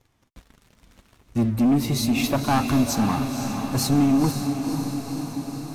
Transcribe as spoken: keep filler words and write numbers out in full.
Di ddunit-is yectaq aɛeqqa n ttmeṛ, asmi yemmut